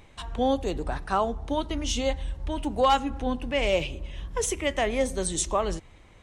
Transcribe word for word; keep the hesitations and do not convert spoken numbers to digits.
ponto educacal ponto m g ponto gov ponto b r. As secretarias das escolas